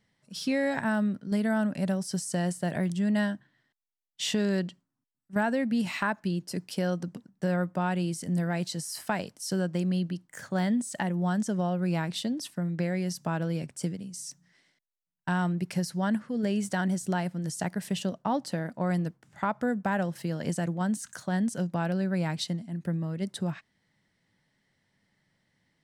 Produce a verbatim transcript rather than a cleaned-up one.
Here, um, later on, it also says that Arjuna should rather be happy to kill the, their bodies in the righteous fight so that they may be cleansed at once of all reactions from various bodily activities. Um, because one who lays down his life on the sacrificial altar or in the proper battlefield is at once cleansed of bodily reaction and promoted to a